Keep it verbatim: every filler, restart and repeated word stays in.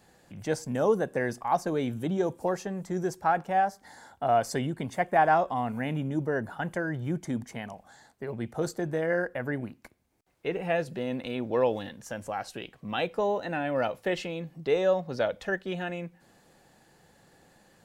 Just know that there's also a video portion to this podcast, uh, so you can check that out on Randy Newberg Hunter YouTube channel. They will be posted there every week. It has been a whirlwind since last week. Michael and I were out fishing. Dale was out turkey hunting.